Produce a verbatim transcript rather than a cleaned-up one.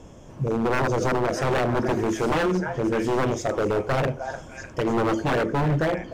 donde vamos a hacer una sala multifuncional, donde allí vamos a colocar tecnología de punta